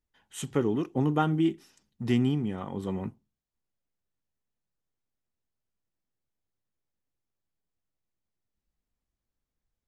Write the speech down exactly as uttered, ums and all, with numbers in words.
Süper olur. Onu ben bir deneyeyim ya o zaman.